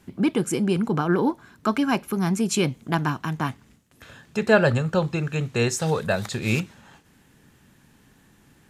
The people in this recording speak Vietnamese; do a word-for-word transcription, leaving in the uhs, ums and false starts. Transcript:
biết được diễn biến của bão lũ, có kế hoạch phương án di chuyển đảm bảo an toàn. Tiếp theo là những thông tin kinh tế xã hội đáng chú ý.